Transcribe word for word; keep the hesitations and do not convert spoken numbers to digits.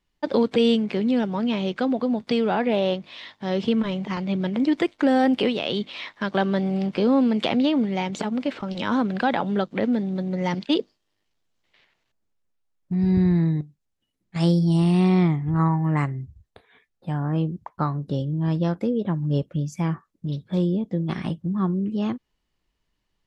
thích ưu tiên kiểu như là mỗi ngày thì có một cái mục tiêu rõ ràng, rồi khi mà hoàn thành thì mình đánh dấu tích lên kiểu vậy, hoặc là mình kiểu mình cảm giác mình làm xong cái phần nhỏ rồi mình có động lực để mình mình mình làm tiếp. Ừm, hay nha, ngon lành. Trời ơi, còn chuyện ờ, giao tiếp với đồng nghiệp thì sao? Nhiều khi á, tôi ngại cũng không dám.